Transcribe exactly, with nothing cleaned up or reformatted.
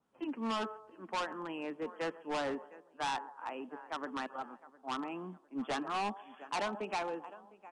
I think most importantly is it just was that I discovered my love of performing in general. I don't think I was